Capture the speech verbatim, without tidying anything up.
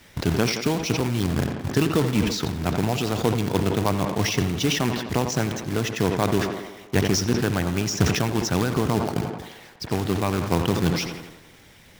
W deszczu, przypomnijmy, tylko w lipcu na Pomorzu Zachodnim odnotowano osiemdziesiąt procent ilości opadów, jakie zwykle mają miejsce w ciągu całego roku. Spowodowały gwałtowny